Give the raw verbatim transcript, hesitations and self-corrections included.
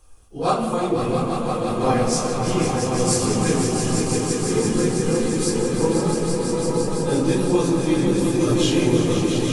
One fine whilst he was and it wasn't really a shame.